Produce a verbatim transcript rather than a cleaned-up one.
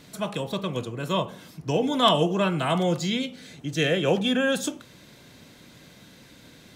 수밖에 없었던 거죠. 그래서 너무나 억울한 나머지 이제 여기를 숙